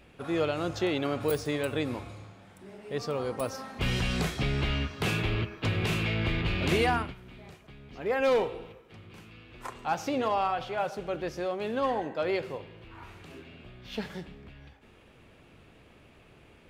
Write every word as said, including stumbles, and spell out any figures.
Partido la noche y no me puede seguir el ritmo. Eso es lo que pasa. Buen día. Mariano. Así no va a llegar a Super T C dos mil nunca, viejo. Yo...